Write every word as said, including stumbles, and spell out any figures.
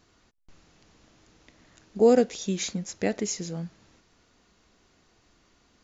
город хищниц пятый сезон